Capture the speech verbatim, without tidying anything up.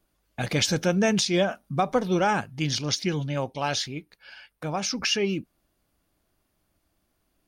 Aquesta tendència va perdurar dins l'estil neoclàssic que va succeir.